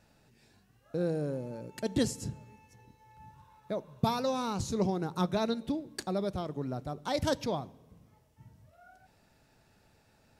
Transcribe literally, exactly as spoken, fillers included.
ቅድስት ያው ባሏ ስለሆነ አጋንንቱ ቀለበት አርጎላታል አይታቸዋል